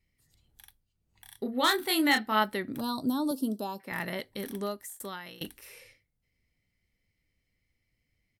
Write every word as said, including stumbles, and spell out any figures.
one thing that bothered, well, now looking back at it, it looks like